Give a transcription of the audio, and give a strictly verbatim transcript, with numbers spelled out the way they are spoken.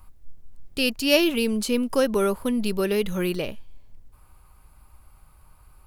তেতিয়াই ৰিমঝিমকৈ বৰষুণ দিবলৈ ধৰিলে।